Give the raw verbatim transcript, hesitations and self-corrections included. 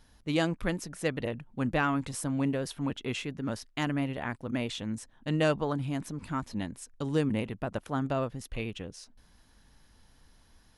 The young prince exhibited, when bowing to some windows from which issued the most animated acclamations, a noble and handsome countenance, illuminated by the flambeau of his pages.